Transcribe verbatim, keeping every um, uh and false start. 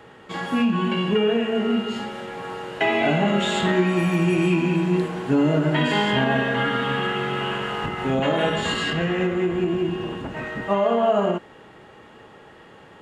Grace, how sweet the sound, God save us.